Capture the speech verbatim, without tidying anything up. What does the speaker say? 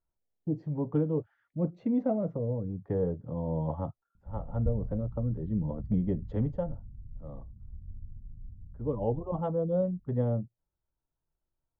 그치. 뭐 그래도 뭐 취미 삼아서 이렇게 어 하 하 한다고 생각하면 되지 뭐. 이게 재밌잖아. 어. 그걸 업으로 하면은 그냥